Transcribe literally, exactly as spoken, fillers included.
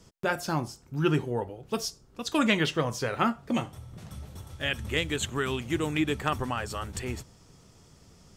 That sounds really horrible. Let's let's go to Genghis Grill instead, huh? Come on. At Genghis Grill, you don't need to compromise on taste.